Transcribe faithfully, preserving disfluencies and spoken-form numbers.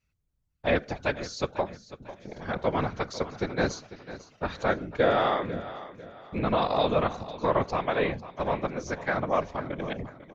هي بتحتاج الثقة. يعني طبعا أحتاج ثقة الناس، أحتاج آم، إن أنا أقدر آخد قرارات عملية. طبعا ده من الذكاء، أنا بعرف أعمل منه.